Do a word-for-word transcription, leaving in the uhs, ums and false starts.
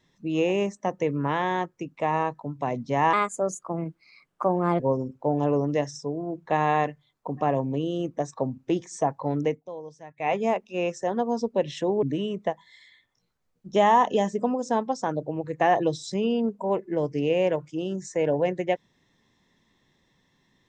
fiesta temática, con payasos, con, con algo, con algodón de azúcar, con palomitas, con pizza, con de todo. O sea, que haya, que sea una cosa súper chulita. Ya, y así como que se van pasando, como que cada, los cinco, los diez, los quince, los veinte ya